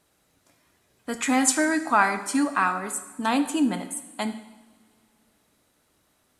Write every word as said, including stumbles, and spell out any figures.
The transfer required two hours, nineteen minutes, and